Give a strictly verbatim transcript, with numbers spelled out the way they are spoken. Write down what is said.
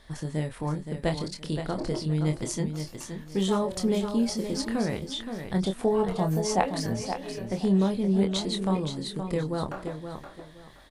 Arthur, therefore, the better to keep up his munificence, resolved to make use of his courage, and to fall upon the Saxons, that he might enrich his followers with their wealth.